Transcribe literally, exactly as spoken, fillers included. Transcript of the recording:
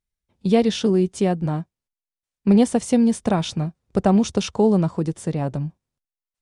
Я решила идти одна. Мне совсем не страшно, потому что школа находится рядом.